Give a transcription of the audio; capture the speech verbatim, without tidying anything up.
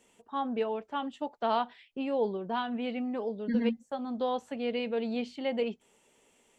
yapan bir ortam çok daha iyi olurdu. Hem verimli Hı olurdu ve hı. insanın doğası gereği böyle yeşile de